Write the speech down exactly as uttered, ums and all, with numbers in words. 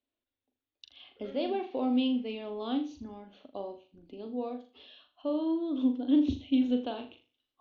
As they were forming their lines north of Dilworth, Howe launched his attack.